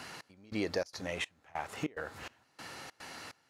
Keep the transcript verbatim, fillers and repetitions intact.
the media destination path here.